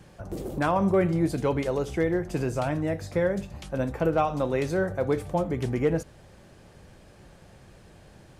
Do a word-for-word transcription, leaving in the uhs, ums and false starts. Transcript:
Now I'm going to use Adobe Illustrator to design the X-Carriage and then cut it out in the laser, at which point we can begin